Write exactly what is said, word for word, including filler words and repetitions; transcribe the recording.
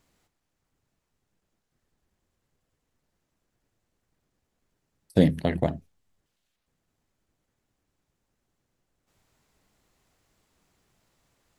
Sí, tal cual.